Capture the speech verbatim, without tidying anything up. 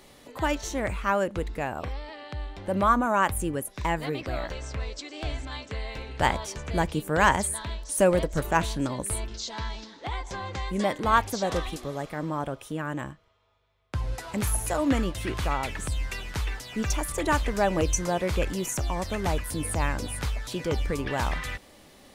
quite sure how it would go. The mamarazzi was everywhere. But, lucky for us, so were the professionals. We met lots of other people like our model, Kiana. And so many cute dogs. We tested out the runway to let her get used to all the lights and sounds. She did pretty well.